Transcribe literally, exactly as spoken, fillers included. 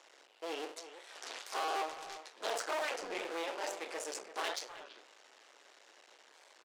eight. Uh, let's go into being realistic because there's a bunch of them.